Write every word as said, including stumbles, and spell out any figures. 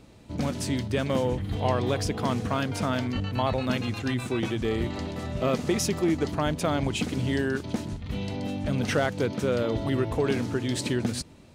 I want to demo our Lexicon Primetime Model ninety-three for you today. Uh, basically, the Primetime, which you can hear on the track that uh, we recorded and produced here in the